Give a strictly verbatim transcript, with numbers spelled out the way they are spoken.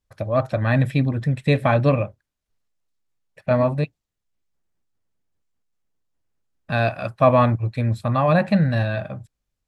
اكتر واكتر، مع ان فيه بروتين كتير فهيضرك. انت فاهم قصدي؟ آه طبعا بروتين مصنع، ولكن آه